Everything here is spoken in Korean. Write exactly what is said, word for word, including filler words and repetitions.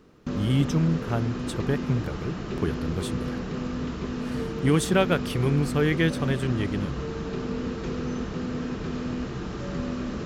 이중 간첩의 행각을 보였던 것입니다. 요시라가 김응서에게 전해준 얘기는